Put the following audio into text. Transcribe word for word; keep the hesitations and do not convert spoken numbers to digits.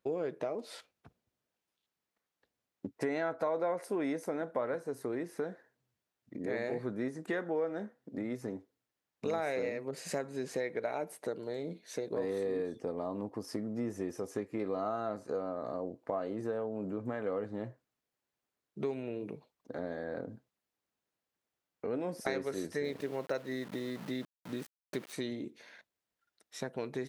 Pô, e tal. Tem a tal da Suíça, né? Parece a Suíça, é? E o É. povo dizem que é boa, né? Dizem. Não Lá é, sei. você sabe dizer se é grátis também, se é igual o É, SUS. tá lá eu não consigo dizer. Só sei que lá a- o país é um dos melhores, né? Do mundo. É, eu não Aí sei você se, tem, se- tem vontade de, de, de, de tipo, se, se acontecer